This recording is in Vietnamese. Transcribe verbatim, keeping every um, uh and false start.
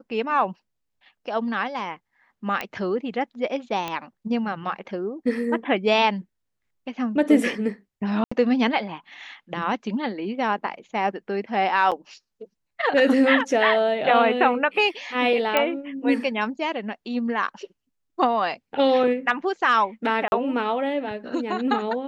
Kiếm không? Cái ông nói là mọi thứ thì rất dễ dàng nhưng mà mọi thứ mất thời gian. Cái xong Mất tôi thời mới gian. trời ơi, tôi mới nhắn lại là đó chính là lý do tại sao tụi tôi thuê ông. Dễ thương, trời Trời, xong ơi, nó cái hay nguyên cái lắm. nguyên cái nhóm chat này nó im lặng. Rồi Ôi, năm phút sau bà cái cũng ông máu đấy, bà cũng nhắn máu á.